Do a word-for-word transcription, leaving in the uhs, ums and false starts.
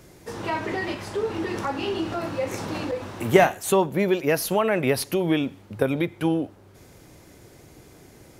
Capital X two into again e power S t, right? Yeah, so we will S one and S two will, there will be two